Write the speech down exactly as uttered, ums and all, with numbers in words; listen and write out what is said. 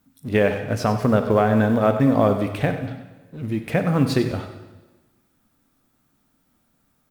ja, at samfundet er på vej i en anden retning, og at vi kan, vi kan håndtere